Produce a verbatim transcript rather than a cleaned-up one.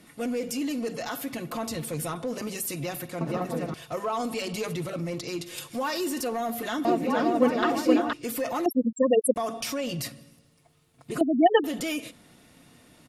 When we're dealing with the African continent, for example, let me just take the African continent, around the idea of development aid, why is it around philanthropy? When actually, if we're honest with each other, it's about trade. Because at the end of the day,